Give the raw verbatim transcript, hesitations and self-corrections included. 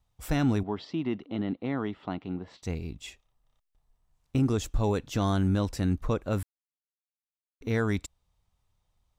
family were seated in an eyrie flanking the stage. English poet John Milton put a eyrie